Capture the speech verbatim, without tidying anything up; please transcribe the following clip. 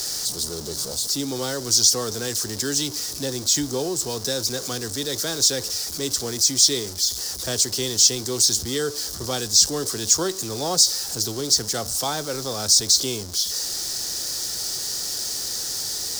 was really big for us. Timo Meier was the star of the night for New Jersey, netting two goals, while Devs netminder Vitek Vanacek made twenty-two saves. Patrick Kane and Shane Gostis-Beer provided the scoring for Detroit in the loss, as the Wings have dropped five out of the last six games.